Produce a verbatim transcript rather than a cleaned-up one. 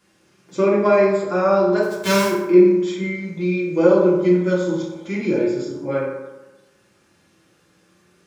So anyways, uh, let's go into the world of Universal Studios, as it were.